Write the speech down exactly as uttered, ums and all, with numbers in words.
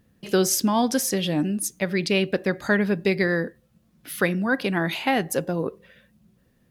Those small decisions every day, but they're part of a bigger framework in our heads about